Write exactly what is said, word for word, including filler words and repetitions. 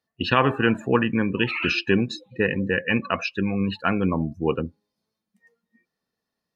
Ich habe für den vorliegenden Bericht gestimmt, der in der Endabstimmung nicht angenommen wurde.